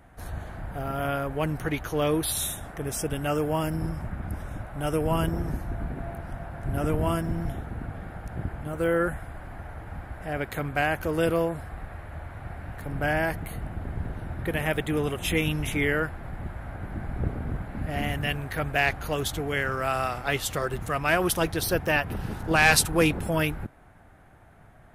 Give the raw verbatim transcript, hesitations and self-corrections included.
Uh, one pretty close. Gonna sit another one, another one, another one, another. Have it come back a little. Come back. Gonna have it do a little change here. And then come back close to where uh, I started from. I always like to set that last waypoint